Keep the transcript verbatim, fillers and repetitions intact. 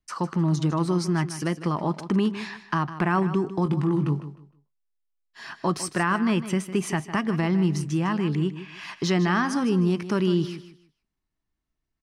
schopnosť rozoznať svetlo od tmy a pravdu od bludu. Od správnej cesty sa tak veľmi vzdialili, že názory niektorých